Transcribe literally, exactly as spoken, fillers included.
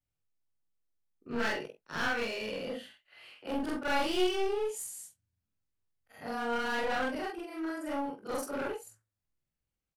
Vale, a ver. En tu país, ah, ¿la bandera tiene más de un- dos colores?